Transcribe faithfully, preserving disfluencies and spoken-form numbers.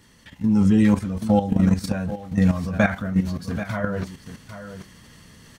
in the video for the fall when they said, you know, the background music's like pirates.